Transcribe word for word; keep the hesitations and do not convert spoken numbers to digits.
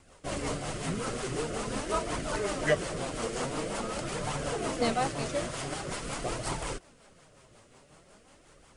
Yep. Stand by, future.